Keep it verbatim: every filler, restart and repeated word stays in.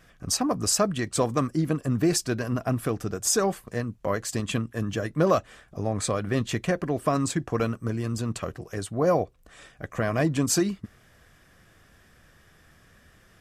And some of the subjects of them even invested in Unfiltered itself and, by extension, in Jake Miller, alongside venture capital funds who put in millions in total as well. A Crown agency